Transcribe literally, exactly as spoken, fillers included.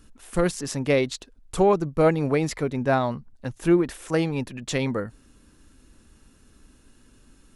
first disengaged, tore the burning wainscoting down, and threw it flaming into the chamber.